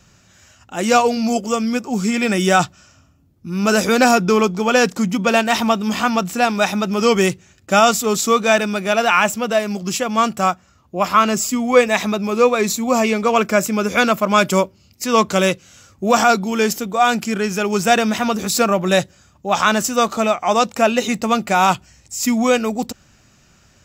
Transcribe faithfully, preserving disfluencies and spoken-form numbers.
ayaa u muuqda mid u hiilinaya madaxweynaha dowlad goboleedka Jubbaland Axmed Maxamed Islaam Axmed Madoobe kaas oo soo gaaray magaalada caasimadda ee Muqdisho maanta waxaana si weyn Axmed Madoobe ay isugu hayeen gobolkaasi madaxweyne Farmaajo sidoo kale waxa guuleystay go'aankii ra'iisul wasaare Maxamed Xuseen Roble waxaana sidoo kale codadka lix iyo toban ka ah si weyn ugu